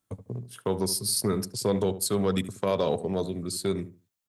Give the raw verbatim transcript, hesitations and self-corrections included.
Ich glaube, das ist eine interessante Option, weil die Gefahr da auch immer so ein bisschen